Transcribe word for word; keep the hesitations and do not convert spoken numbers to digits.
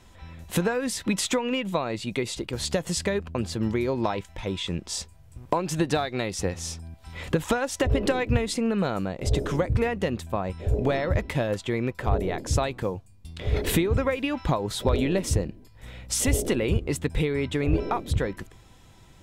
For those, we'd strongly advise you go stick your stethoscope on some real-life patients. On to the diagnosis. The first step in diagnosing the murmur is to correctly identify where it occurs during the cardiac cycle. Feel the radial pulse while you listen. Systole is the period during the upstroke of